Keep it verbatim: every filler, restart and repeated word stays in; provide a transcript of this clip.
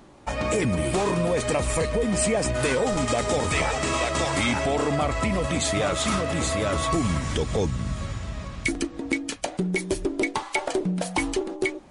Por nuestras frecuencias de onda corta y por Martí Noticias y noticias punto com.